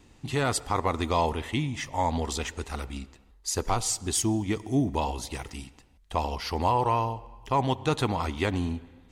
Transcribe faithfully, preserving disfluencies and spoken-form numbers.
که از پروردگار خیش آمرزش بطلبید، سپس به سوی او بازگردید تا شما را تا مدت معینی